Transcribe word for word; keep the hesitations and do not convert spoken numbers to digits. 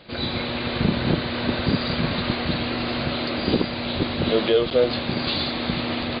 No girlfriend.